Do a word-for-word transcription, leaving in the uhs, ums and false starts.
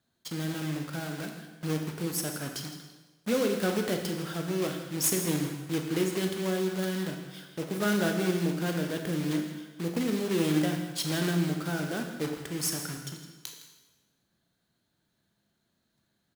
kinaana mu mukaaga n'okutuusa kati. Yoweri Kaguta Tibuhaburwa Museveni ye pulezidenti wa Uganda okuva nga abiri mu mukaaga Gatonnya lukumi mu lwenda kinaana mu mukaaga okutuusa kati.